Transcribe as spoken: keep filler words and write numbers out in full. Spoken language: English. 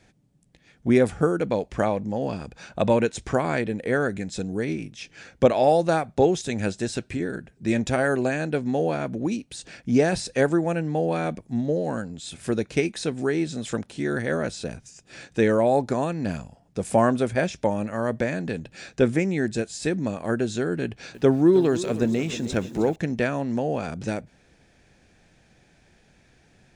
We have heard about proud Moab, about its pride and arrogance and rage. But all that boasting has disappeared. The entire land of Moab weeps. Yes, everyone in Moab mourns for the cakes of raisins from Kir Hareseth. They are all gone now. The farms of Heshbon are abandoned. The vineyards at Sibmah are deserted. The rulers of the nations have broken down Moab, that